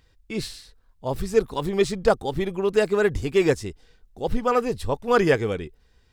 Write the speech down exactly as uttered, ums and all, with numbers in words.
ইস, অফিসের কফি মেশিনটা কফির গুঁড়োতে একেবারে ঢেকে গেছে। কফি বানাতে ঝকমারি একেবারে।